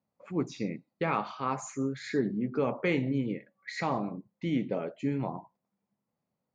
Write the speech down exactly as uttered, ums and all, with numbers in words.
父亲亚哈斯是一个悖逆上帝的君王。